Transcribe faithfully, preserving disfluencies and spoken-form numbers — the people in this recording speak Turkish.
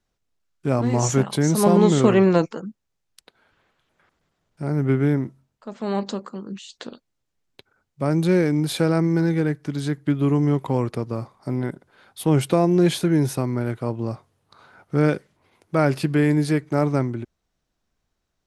Ya Neyse mahvedeceğini sana bunu sanmıyorum. sorayım dedim. Yani bebeğim, Kafama takılmıştı. bence endişelenmeni gerektirecek bir durum yok ortada. Hani sonuçta anlayışlı bir insan Melek abla. Ve belki beğenecek, nereden biliyor?